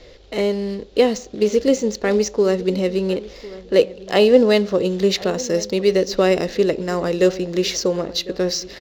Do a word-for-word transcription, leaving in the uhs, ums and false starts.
And yes, basically since primary school I've been having it. Like I even went for English classes. Maybe that's why I feel like now I love English so much because